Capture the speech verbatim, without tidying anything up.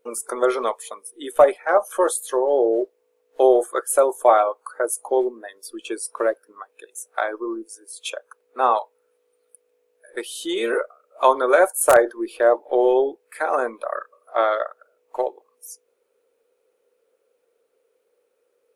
conversion options. If I have first row of Excel file has column names, which is correct in my case, I will leave this checked. Now, here on the left side we have all calendar uh, columns.